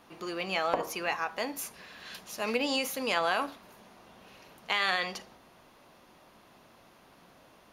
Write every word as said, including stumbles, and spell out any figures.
blue and yellow and see what happens. So I'm going to use some yellow, and